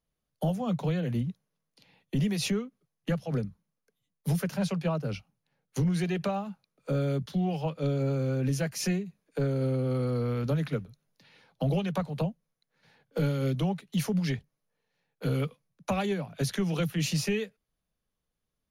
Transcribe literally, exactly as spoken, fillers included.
envoie un courrier à la Ligue et dit, messieurs, il y a problème. Vous faites rien sur le piratage. Vous nous aidez pas euh, pour euh, les accès euh, dans les clubs. En gros, on n'est pas content. Euh, donc, il faut bouger. Euh, par ailleurs, est-ce que vous réfléchissez